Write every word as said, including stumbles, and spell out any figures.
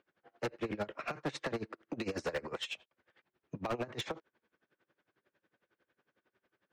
এপ্ৰিলৰ সাতাইশ তাৰিখ দুই হাজাৰ একৈশ বাংলাদেশত